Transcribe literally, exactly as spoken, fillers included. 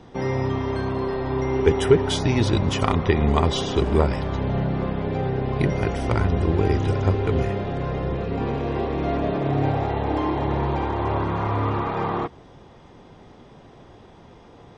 Betwixt these enchanting masks of light, you might find the way to alchemy.